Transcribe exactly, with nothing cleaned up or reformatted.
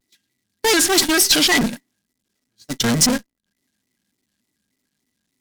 To jest właśnie ostrzeżenie. Wystarczające?